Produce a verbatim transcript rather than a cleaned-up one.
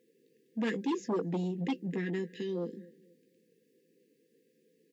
But this would be Big Brother power.